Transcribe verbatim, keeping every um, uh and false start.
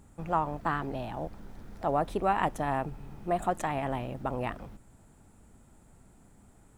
ลองตามแล้วแต่ว่าคิดว่าอาจจะไม่เข้าใจอะไรบางอย่าง